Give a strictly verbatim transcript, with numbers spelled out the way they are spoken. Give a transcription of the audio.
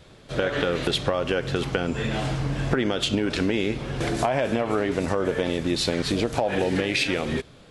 Aspect of this project has been pretty much new to me. I had never even heard of any of these things. These are called lomatium.